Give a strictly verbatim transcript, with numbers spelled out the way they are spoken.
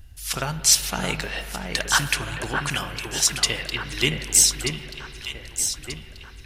Franz Feigl der Anton Bruckner Universität in Linz.